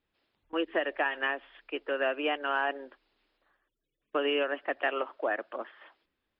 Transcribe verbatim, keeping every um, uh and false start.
muy cercanas que todavía no han podido rescatar los cuerpos.